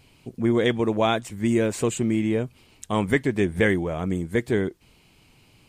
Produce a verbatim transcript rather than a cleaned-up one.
we were able to watch via social media. Um, Victor did very well. I mean, Victor